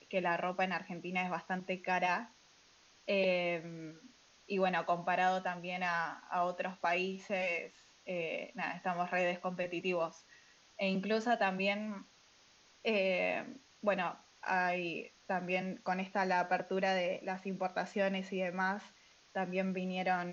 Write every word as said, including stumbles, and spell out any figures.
que la ropa en Argentina es bastante cara. Eh, y bueno, comparado también a, a otros países, eh, nada, estamos re descompetitivos. E incluso también, eh, bueno, hay también con esta la apertura de las importaciones y demás, también vinieron